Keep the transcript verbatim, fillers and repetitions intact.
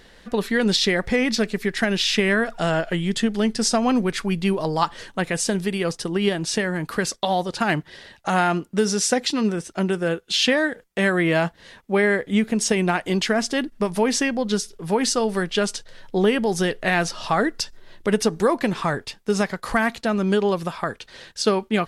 If you're in the share page, like if you're trying to share a, a YouTube link to someone, which we do a lot, like I send videos to Leah and Sarah and Chris all the time. Um, there's a section under the, under the share area where you can say not interested, but VoiceAble just VoiceOver just labels it as heart, but it's a broken heart. There's like a crack down the middle of the heart. So, you know,